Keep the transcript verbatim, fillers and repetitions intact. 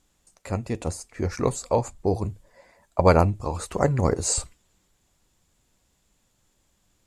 Ich kann dir das Türschloss aufbohren, aber dann brauchst du ein neues.